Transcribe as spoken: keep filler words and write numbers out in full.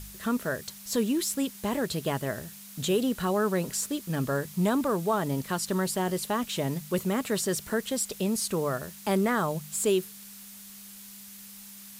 comfort, so you sleep better together. J D Power ranks Sleep Number number one in customer satisfaction with mattresses purchased in-store. And now, save